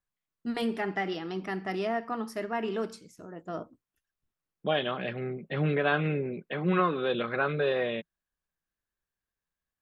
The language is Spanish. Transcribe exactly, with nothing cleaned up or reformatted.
Me encantaría, me encantaría conocer Bariloche, sobre todo. Bueno, es un, es un gran, es uno de los grandes